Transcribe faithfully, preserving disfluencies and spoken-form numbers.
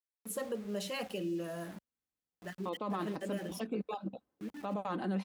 تسبب مشاكل. اه طبعا هتسبب مشاكل جامده. طبعا انا